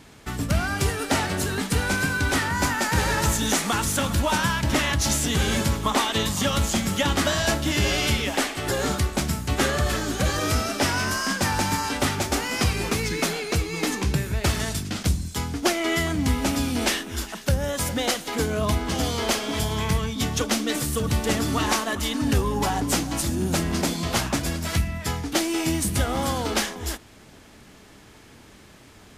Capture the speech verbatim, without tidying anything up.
This is my soul, why can't you see? My heart is yours, you got the key. When we first met, girl, oh, you drove me so damn wild, I didn't know what to do. Please don't